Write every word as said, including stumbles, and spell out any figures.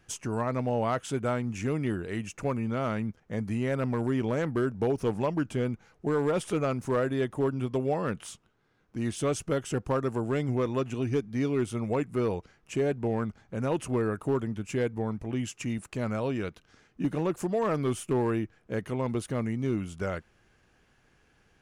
Geronimo Oxidine Junior, age twenty-nine, and Deanna Marie Lambert, both of Lumberton, were arrested on Friday according to the warrants. The suspects are part of a ring who allegedly hit dealers in Whiteville, Chadbourne, and elsewhere, according to Chadbourne Police Chief Ken Elliott. You can look for more on this story at columbus county news dot com.